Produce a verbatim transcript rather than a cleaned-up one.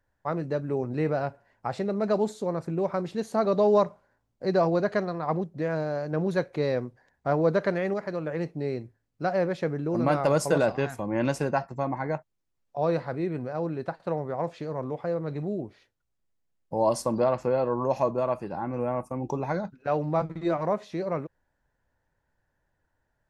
وعامل ده بلون ليه بقى؟ عشان لما اجي ابص وانا في اللوحه مش لسه هاجي ادور ايه ده، هو ده كان عمود ده نموذج كام، هو ده كان عين واحد ولا عين اتنين. لا يا باشا، طب باللون ما انت انا بس اللي خلاص عارف. هتفهم، يعني الناس اللي تحت فاهمه حاجه؟ اه يا حبيبي، المقاول اللي تحت لو ما بيعرفش يقرا اللوحه يبقى ما جيبوش. هو اصلا بيعرف يقرا اللوحه وبيعرف يتعامل ويعرف يعمل كل حاجه؟ لو ما بيعرفش يقرا اللوحه